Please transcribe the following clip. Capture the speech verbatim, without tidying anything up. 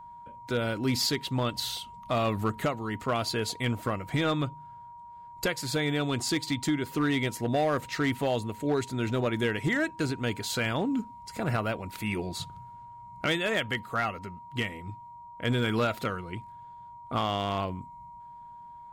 Uh, at least six months of recovery process in front of him. Texas A and M wins sixty-two to three against Lamar. If a tree falls in the forest and there's nobody there to hear it, does it make a sound? It's kind of how that one feels. I mean, they had a big crowd at the game, and then they left early. Um,